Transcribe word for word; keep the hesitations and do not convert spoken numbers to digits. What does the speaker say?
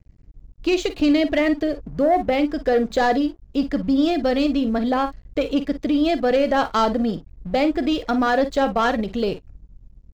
किश खिनें परैंत्त, दो बैंक कर्मचारी, इक बीहें ब'रें दी महिला ते इक त्रीहें ब'रे दा आदमी बैंक दी अमारत चा बाह्‌र निकले।